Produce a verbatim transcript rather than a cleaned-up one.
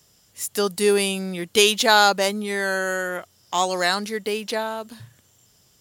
Still doing your day job and your all around your day job?